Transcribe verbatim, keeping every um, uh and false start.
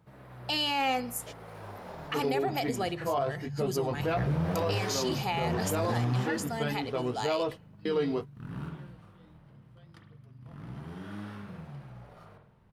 And I never met this lady before who was on my hair. And she had a son, and her son had to be like dealing with